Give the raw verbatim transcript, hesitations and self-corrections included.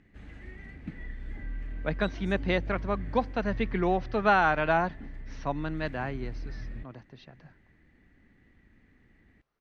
Og jeg kan si med Peter at det var godt at jeg fikk lov til å være der sammen med deg, Jesus, når dette skjedde.